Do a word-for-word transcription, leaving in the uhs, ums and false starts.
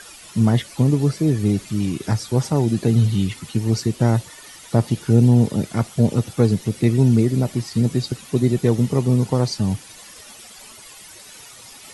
Mas quando você vê que a sua saúde está em risco, que você está tá ficando, a, por exemplo, eu teve um medo na piscina, pessoa que poderia ter algum problema no coração.